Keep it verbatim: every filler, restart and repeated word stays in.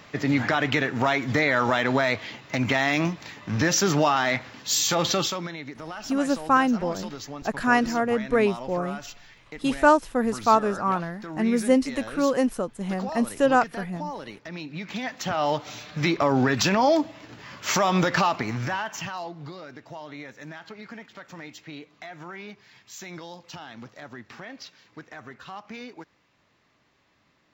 And you've got to get it right there, right away. And gang, this is why so, so, so many of you... The last he was a fine boy, a kind-hearted, brave boy. He felt for his father's honor and resented the cruel insult to him and stood up for him. I mean, you can't tell the original from the copy. That's how good the quality is. And that's what you can expect from H P every single time, with every print, with every copy, with